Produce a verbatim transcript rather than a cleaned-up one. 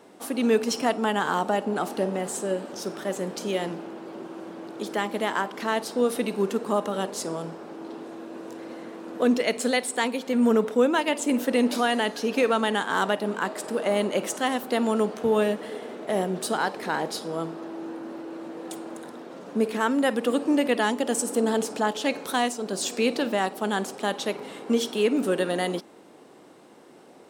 für die Möglichkeit, meine Arbeiten auf der Messe zu präsentieren. Ich danke der Art Karlsruhe für die gute Kooperation. Und äh, zuletzt danke ich dem Monopol-Magazin für den tollen Artikel über meine Arbeit im aktuellen Extraheft der Monopol ähm, zur Art Karlsruhe. Mir kam der bedrückende Gedanke, dass es den Hans-Platschek-Preis und das späte Werk von Hans Platschek nicht geben würde, wenn er nicht